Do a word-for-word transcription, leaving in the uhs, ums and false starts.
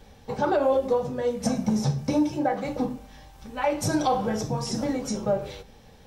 Cameroon government did this thinking that they could lighten up responsibility, but